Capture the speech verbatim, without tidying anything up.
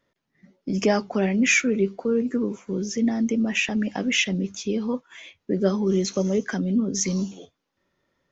ryakorana n'Ishuri Rikuru ry'Ubuvuzi n'andi mashami abishamikiyeho bigahurizwa muri kaminuza imwe